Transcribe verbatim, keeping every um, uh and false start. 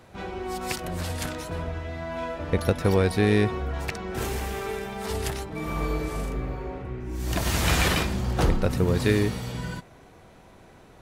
백다 태워야지. 백다 태워야지.